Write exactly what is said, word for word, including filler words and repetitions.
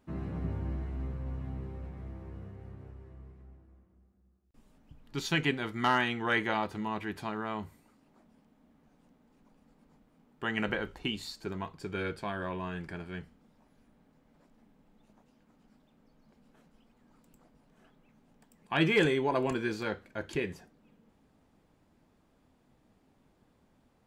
Just thinking of marrying Rhaegar to Margaery Tyrell, bringing a bit of peace to the to the Tyrell line, kind of thing. Ideally, what I wanted is a, a kid.